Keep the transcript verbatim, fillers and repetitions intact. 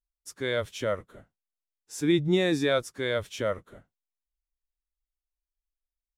Овчарка. Среднеазиатская овчарка.